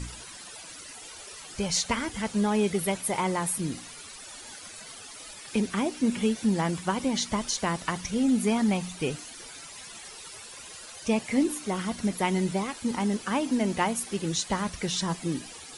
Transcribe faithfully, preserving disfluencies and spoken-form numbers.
Der Staat hat neue Gesetze erlassen. Im alten Griechenland war der Stadtstaat Athen sehr mächtig. Der Künstler hat mit seinen Werken einen eigenen geistigen Staat geschaffen.